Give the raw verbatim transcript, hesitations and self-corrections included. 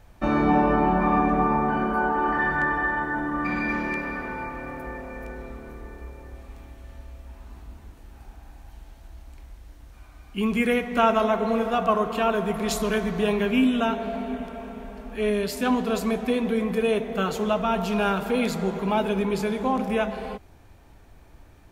In diretta dalla comunità parrocchiale di Cristo Re di Biancavilla, eh, stiamo trasmettendo in diretta sulla pagina Facebook Madre di Misericordia